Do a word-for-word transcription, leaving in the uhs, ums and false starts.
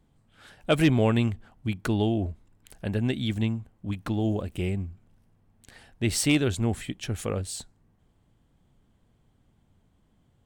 Every morning we glow, and in the evening we glow again. They say there's no future for us.